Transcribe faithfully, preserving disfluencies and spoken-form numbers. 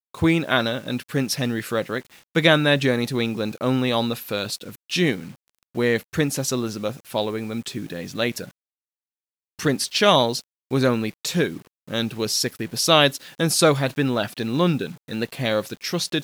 Queen Anna and Prince Henry Frederick began their journey to England only on the first of June, with Princess Elizabeth following them two days later. Prince Charles was only two, and was sickly besides, and so had been left in London, in the care of the trusted